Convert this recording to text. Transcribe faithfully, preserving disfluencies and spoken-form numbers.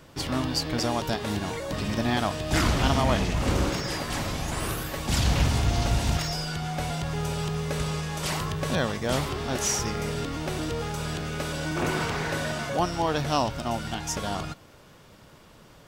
These rooms, because I want that nano. Give me the nano. Out of my way. There we go. Let's see. One more to health and I'll max it out.